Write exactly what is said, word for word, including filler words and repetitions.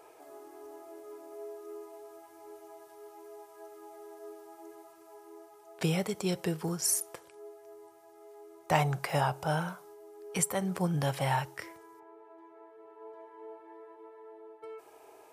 Werde dir bewusst, dein Körper ist ein Wunderwerk.